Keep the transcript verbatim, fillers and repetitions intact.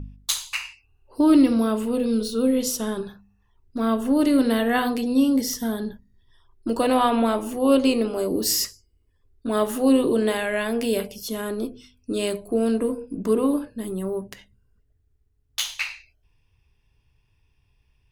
Huu ni mwavuli mzuri sana. Mwavuli una rangi nyingi sana. Mkono wa mwavuli ni mweusi. Mwavuli una rangi ya kijani, nyekundu, bluu na nyeupe.